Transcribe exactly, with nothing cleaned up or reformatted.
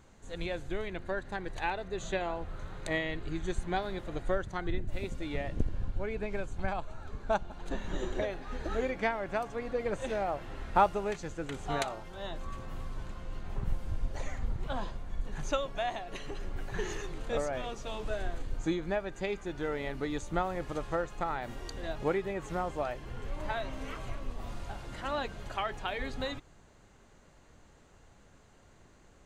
And he has durian the first time it's out of the shell, and he's just smelling it for the first time. He didn't taste it yet. What do you think of the smell? Hey, look at the camera. Tell us what you think of the smell. How delicious does it smell? Oh, man. It's so bad. It right. smells so bad. So you've never tasted durian, but you're smelling it for the first time. Yeah. What do you think it smells like? Kind of like car tires, maybe?